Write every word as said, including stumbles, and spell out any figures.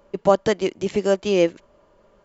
reported difficulty